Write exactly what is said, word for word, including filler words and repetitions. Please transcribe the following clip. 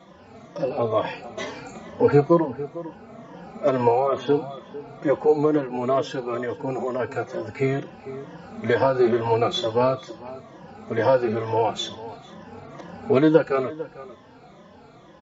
الأضاحي. وفطر المواسم يكون من المناسب أن يكون هناك تذكير لهذه المناسبات ولهذه المواسم، ولذا كانت